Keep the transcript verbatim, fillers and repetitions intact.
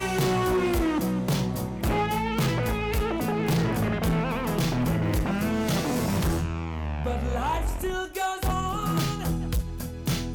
But life still goes on.